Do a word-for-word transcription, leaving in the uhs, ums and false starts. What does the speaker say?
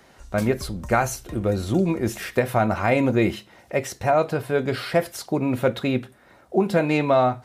Bei mir zu Gast über Zoom ist Stefan Heinrich, Experte für Geschäftskundenvertrieb, Unternehmer,